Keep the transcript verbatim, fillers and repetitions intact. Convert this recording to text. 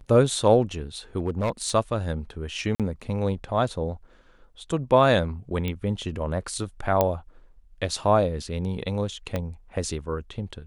Those soldiers who would not suffer him to assume the kingly title stood by him when he ventured on acts of power as high as any English king has ever attempted.